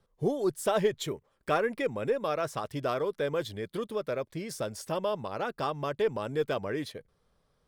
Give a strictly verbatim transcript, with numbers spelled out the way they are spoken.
હું ઉત્સાહિત છું કારણ કે મને મારા સાથીદારો તેમજ નેતૃત્વ તરફથી સંસ્થામાં મારા કામ માટે માન્યતા મળી છે.